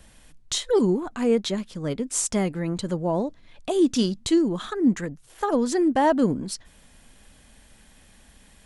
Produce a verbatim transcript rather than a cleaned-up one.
Two, I ejaculated, staggering to the wall. Eighty-two hundred thousand baboons!